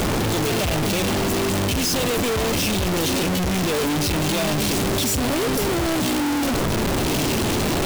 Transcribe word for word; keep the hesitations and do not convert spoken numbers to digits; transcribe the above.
Durante chi sarebbe oggi il nostro guida e insegnante? Chi sarebbe oggi?